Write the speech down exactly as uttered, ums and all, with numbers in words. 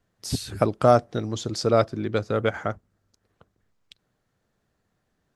حلقات المسلسلات اللي بتابعها.